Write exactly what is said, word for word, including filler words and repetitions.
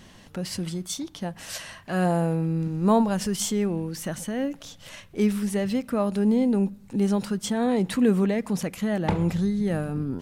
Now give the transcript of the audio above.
post-soviétique, euh, membre associé au CERSEC, et vous avez coordonné donc, les entretiens et tout le volet consacré à la Hongrie euh,